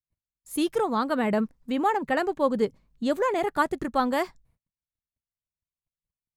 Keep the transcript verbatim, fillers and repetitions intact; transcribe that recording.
சீக்கிரம் வாங்க மேடம், விமானம் கிளம்ப போகுது. எவ்ளோ நேரம் காத்துட்டு இருப்பாங்க?